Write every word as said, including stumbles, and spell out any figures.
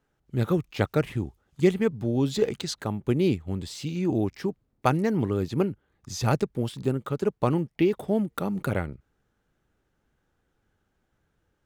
مےٚ گوٚو چکر ہیُو ییٚلہ مےٚ بوٗز ز أکس کمپنی ہنٛد سی ای او چھ پننین ملٲزمن زیادٕ پونٛسہٕ دنہٕ خٲطرٕ پنن ٹیک ہوم کم کران۔